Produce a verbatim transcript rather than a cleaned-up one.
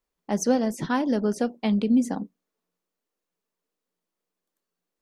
as well as high levels of endemism.